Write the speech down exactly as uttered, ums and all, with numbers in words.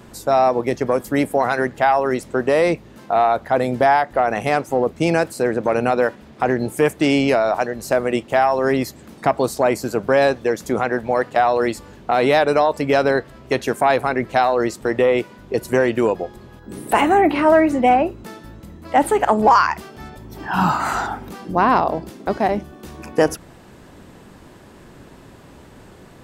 Uh, will get you about three, four hundred calories per day. Uh, cutting back on a handful of peanuts, there's about another one hundred fifty, uh, one hundred seventy calories. A couple of slices of bread, there's two hundred more calories. Uh, you add it all together, get your five hundred calories per day. It's very doable. five hundred calories a day? That's like a lot. Oh, wow. Okay. That's